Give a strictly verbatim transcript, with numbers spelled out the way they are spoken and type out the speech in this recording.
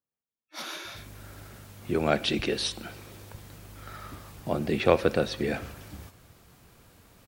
junger Tschechisten. Und ich hoffe, dass wir